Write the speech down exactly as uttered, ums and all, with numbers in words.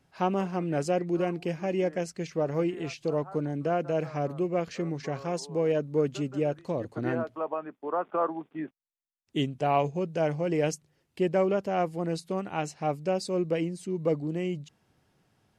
همه هم نظر بودند که هر یک از کشورهای اشتراک کننده در هر دو بخش مشخص باید با جدیت کار کنند. این تعهد در حالی است که دولت افغانستان از هفده سال به این سو به گونه